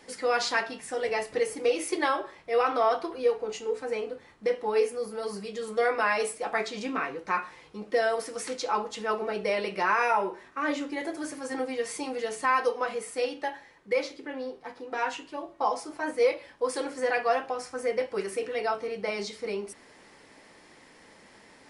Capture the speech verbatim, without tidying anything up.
Os que eu achar aqui que são legais por esse mês, se não, eu anoto e eu continuo fazendo depois nos meus vídeos normais a partir de maio, tá? Então, se você tiver alguma ideia legal, ah, Ju, queria tanto você fazer um vídeo assim, um vídeo assado, alguma receita, deixa aqui pra mim, aqui embaixo, que eu posso fazer, ou se eu não fizer agora, eu posso fazer depois. É sempre legal ter ideias diferentes.